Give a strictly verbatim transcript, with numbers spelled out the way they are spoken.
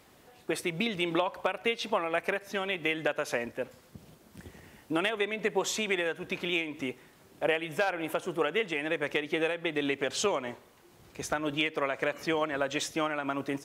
Questi building block partecipano alla creazione del data center. Non è ovviamente possibile da tutti i clienti realizzare un'infrastruttura del genere perché richiederebbe delle persone che stanno dietro alla creazione, alla gestione, alla manutenzione